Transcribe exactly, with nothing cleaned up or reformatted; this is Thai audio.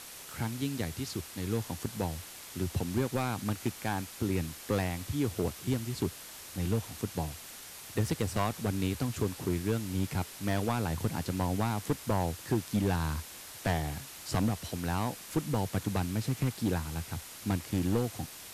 ครั้งยิ่งใหญ่ที่สุดในโลกของฟุตบอลหรือผมเรียกว่ามันคือการเปลี่ยนแปลงที่โหดเหี้ยมที่สุดในโลกของฟุตบอลเดอะ Secret Sauce วันนี้ต้องชวนคุยเรื่องนี้ครับแม้ว่าหลายคนอาจจะมองว่าฟุตบอลคือกีฬาแต่สำหรับผมแล้วฟุตบอลปัจจุบันไม่ใช่แค่กีฬาแล้วครับมันคือโลกของ